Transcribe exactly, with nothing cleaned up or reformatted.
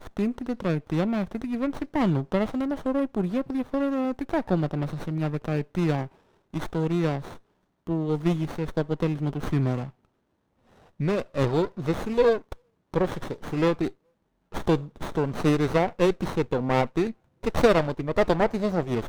αυτή την τετραετία με αυτή την κυβέρνηση πάνω. Πέρασαν ένα σωρό υπουργεία από διαφορετικά κόμματα μέσα σε μια δεκαετία ιστορίας που οδήγησε στο αποτέλεσμα του σήμερα. Ναι, εγώ δεν σου λέω, πρόσεξε, σου λέω ότι στο, στον ΣΥΡΙΖΑ έτυχε το μάτι και ξέραμε ότι μετά το μάτι δεν θα βγει ο